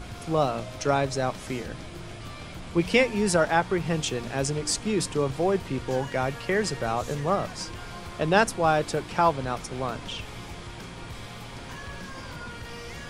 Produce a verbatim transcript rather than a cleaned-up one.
Love drives out fear. We can't use our apprehension as an excuse to avoid people God cares about and loves. And that's why I took Calvin out to lunch.